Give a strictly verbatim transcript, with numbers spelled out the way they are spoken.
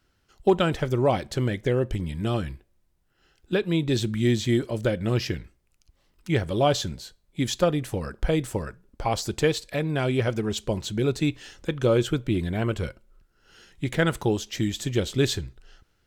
or don't have the right to make their opinion known. Let me disabuse you of that notion. You have a license. You've studied for it, paid for it, passed the test, and now you have the responsibility that goes with being an amateur. You can of course choose to just listen,